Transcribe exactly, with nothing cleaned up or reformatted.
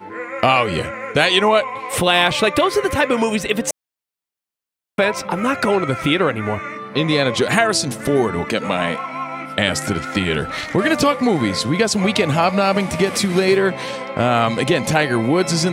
Oh, yeah. That, you know what? Flash. Like, those are the type of movies, if it's offense, I'm not going to the theater anymore. Indiana Jones. Harrison Ford will get my ass to the theater. We're going to talk movies. We got some weekend hobnobbing to get to later. Um, again, Tiger Woods is in